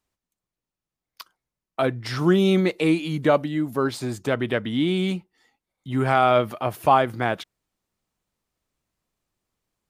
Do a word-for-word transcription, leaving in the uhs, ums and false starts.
a dream A E W versus W W E. You have a five match